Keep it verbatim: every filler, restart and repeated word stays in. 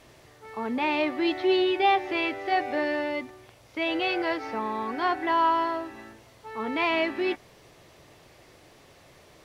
On every tree there sits a bird, singing a song of love. On every